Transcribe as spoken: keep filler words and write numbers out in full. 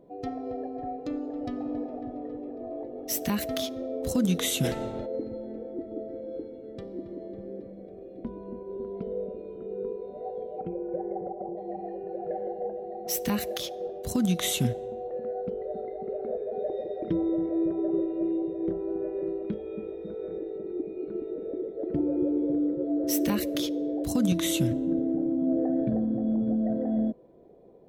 Stark Productions. Stark Productions. Stark Productions.